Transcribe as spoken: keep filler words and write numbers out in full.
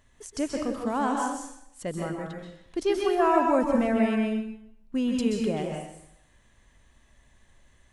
"It's difficult for us," said Margaret, "but if we are worth marrying, we do guess."